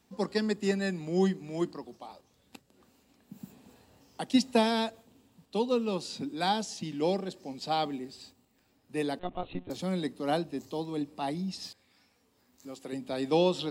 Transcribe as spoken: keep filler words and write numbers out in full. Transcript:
¿Por qué me tienen muy, muy preocupado? Aquí está todos los, las y los responsables de la capacitación electoral de todo el país. Los treinta y dos